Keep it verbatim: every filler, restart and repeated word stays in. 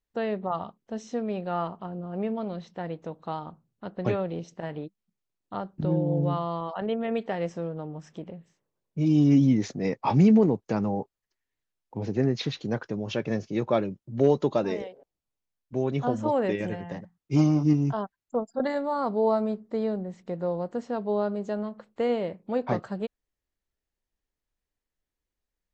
例えば、私趣味が、あの、編み物したりとか、あとはい。料理したり、あうとーん。は、アニメ見たりするのも好きです。いい、いいですね。編み物ってあの、ごめんなさい。全然知識なくて申し訳ないんですけど、よくある棒とかで、はい。棒にあ、そうで本持ってやるみたいな。すね。ええ、あ、そう、それは棒編みって言うんですけど、私は棒編みじゃなくて、もう一個はい。は鍵